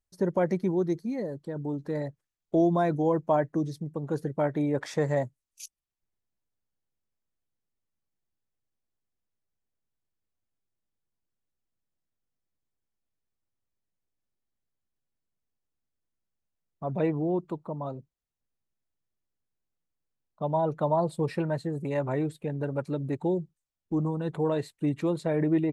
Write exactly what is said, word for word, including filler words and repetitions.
त्रिपाठी की वो देखी है, क्या बोलते हैं, oh my God part two, जिसमें पंकज त्रिपाठी अक्षय है। हाँ भाई वो तो कमाल, कमाल कमाल सोशल मैसेज दिया है भाई उसके अंदर। मतलब देखो, उन्होंने थोड़ा स्पिरिचुअल साइड भी ले